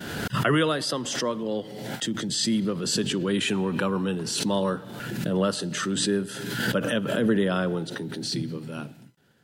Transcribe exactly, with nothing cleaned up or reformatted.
I realize some struggle to conceive of a situation where government is smaller and less intrusive, but everyday Iowans can conceive of that.